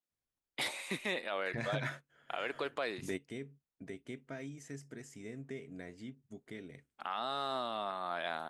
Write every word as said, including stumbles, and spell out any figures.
A ver, ¿cuál? A ver, ¿cuál país? ¿De qué, de qué país es presidente Nayib Bukele? Ah,